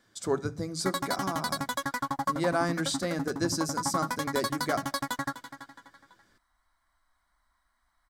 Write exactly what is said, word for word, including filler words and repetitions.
It's toward the things of God. And yet I understand that this isn't something that you've got